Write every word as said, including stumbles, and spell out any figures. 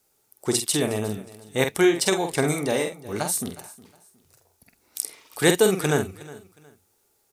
구십칠 년에는 애플 최고 경영자에 올랐습니다. 그랬던 그는